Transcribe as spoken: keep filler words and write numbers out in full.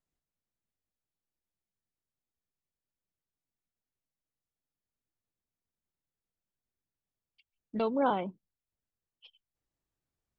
Đúng rồi.